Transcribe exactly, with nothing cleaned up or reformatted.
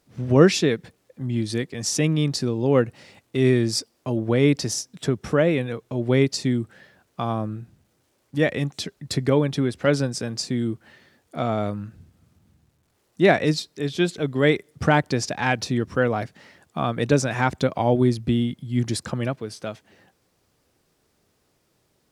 worship music and singing to the Lord is a way to to pray and a, a way to, um, yeah, inter, to go into His presence and to, um, yeah, it's it's just a great practice to add to your prayer life. Um, it doesn't have to always be you just coming up with stuff.